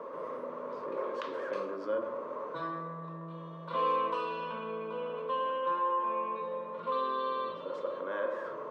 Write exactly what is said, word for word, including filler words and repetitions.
See some fingers there. So it's like an F.